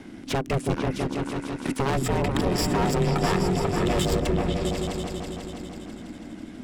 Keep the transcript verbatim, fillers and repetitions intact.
Chapter five. Five vertical stars in the ground.